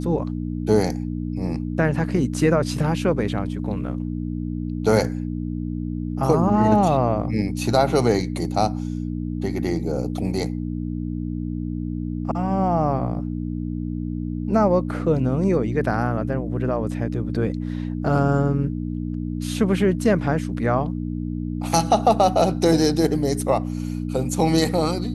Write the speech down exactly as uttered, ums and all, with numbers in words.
做。对，嗯，但是它可以接到其他设备上去功能。对，或者是其啊嗯其他设备给它这个这个通电。啊，那我可能有一个答案了，但是我不知道我猜对不对。嗯，是不是键盘鼠标？哈哈哈哈，对对对，没错儿，很聪明。